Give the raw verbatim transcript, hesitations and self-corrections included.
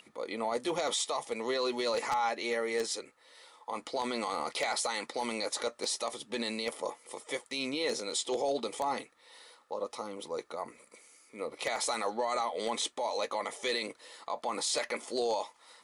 But, you know, I do have stuff in really, really hard areas and on plumbing, on uh, cast iron plumbing that's got this stuff that's been in there for, for fifteen years and it's still holding fine. A lot of times, like, um, you know, the cast iron will rot out in one spot, like on a fitting up on the second floor.